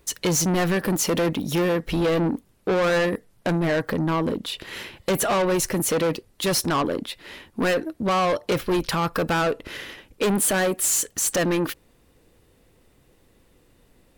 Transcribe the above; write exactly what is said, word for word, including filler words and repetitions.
is never considered European or American knowledge. It's always considered just knowledge. While if we talk about insights stemming